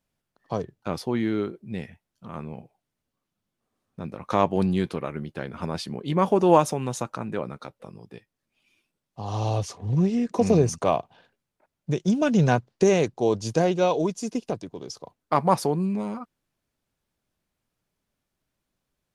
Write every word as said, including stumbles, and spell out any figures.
はい。だからそういうね、あの、なんだろう、カーボンニュートラルみたいな話も今ほどはそんな盛んではなかったので。ああ、そういうことですか。うん、で、今になって、こう、時代が追いついてきたということですか？あ、まあ、そんな